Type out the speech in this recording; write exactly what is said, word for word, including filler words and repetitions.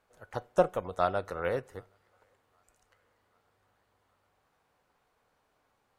अठहत्तर का मुताला कर रहे थे।